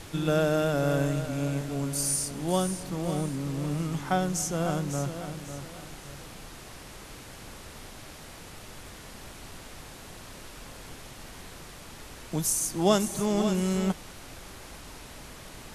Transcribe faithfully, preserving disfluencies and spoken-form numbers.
الله أسوة حسنة أسوة